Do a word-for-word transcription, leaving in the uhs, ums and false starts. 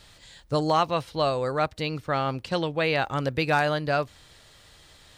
The lava flow erupting from Kilauea on the Big Island of